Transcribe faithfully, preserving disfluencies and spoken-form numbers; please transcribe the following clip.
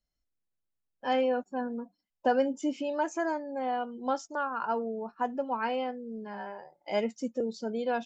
ايوه فاهمة. طب انتي في مثلا مصنع او حد معين آه، عرفتي توصلي له